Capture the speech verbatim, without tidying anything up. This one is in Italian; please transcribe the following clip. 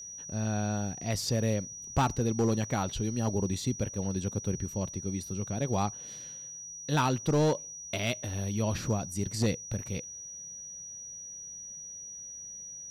eh, essere parte del Bologna Calcio. Io mi auguro di sì, perché è uno dei giocatori più forti che ho visto giocare qua. L'altro è eh, Joshua Zirkzee, perché